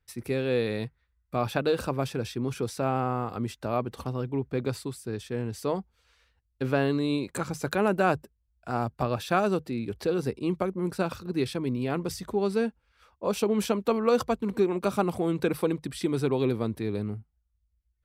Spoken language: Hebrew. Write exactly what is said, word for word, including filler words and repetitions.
סיקר פרשה די רחבה של השימוש שעושה המשטרה בתוכנת הרגולו פגסוס של אן אס או, ואני ככה סקרן לדעת, הפרשה הזאת יוצר איזה אימפקט במגזר החרדי, יש שם עניין בסיקור הזה, או שאומרים שם, טוב, לא אכפת לנו, ככה אנחנו עם טלפונים טיפשים, אז זה לא רלוונטי אלינו.